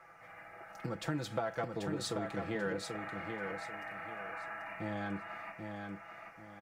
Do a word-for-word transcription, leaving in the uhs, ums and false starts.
I'm going to turn this back up a little bit so we can hear it, so we can hear it, so we can hear it, and and.